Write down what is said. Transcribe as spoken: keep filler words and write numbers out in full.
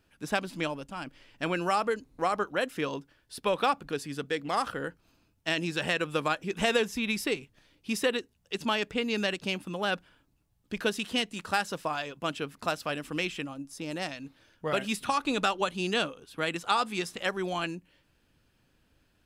This happens to me all the time. And when Robert Robert Redfield spoke up, because he's a big macher, and he's a head of the head of the C D C, he said it, it's my opinion that it came from the lab, because he can't declassify a bunch of classified information on C N N. Right. But he's talking about what he knows, right? It's obvious to everyone